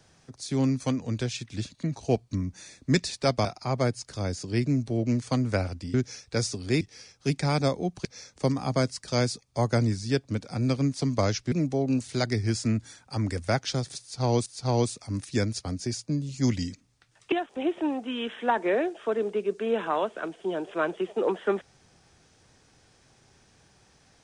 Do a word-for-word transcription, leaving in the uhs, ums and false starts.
Aktionen von unterschiedlichen Gruppen. Mit dabei Arbeitskreis Regenbogen von Verdi. Das Re Ricarda Opre vom Arbeitskreis organisiert mit anderen zum Beispiel Regenbogenflagge hissen am Gewerkschaftshaus Haus am vierundzwanzigsten Juli. Wir hissen die Flagge vor dem D G B-Haus am vierundzwanzigsten um fünf